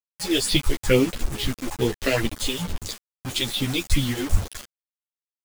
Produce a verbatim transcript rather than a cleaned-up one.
using a secret code, which you can call private key, which is unique to you.